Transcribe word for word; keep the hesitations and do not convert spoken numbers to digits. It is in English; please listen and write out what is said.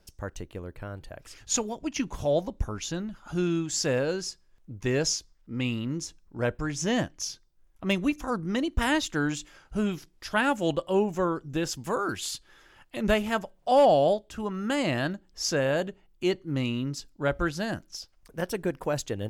particular context. So what would you call the person who says this means represents? I mean, we've heard many pastors who've traveled over this verse, and they have all, to a man, said it means represents. That's a good question, and